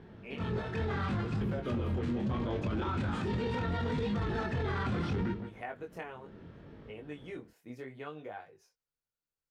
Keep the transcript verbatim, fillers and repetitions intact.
We have the talent and the youth. These are young guys.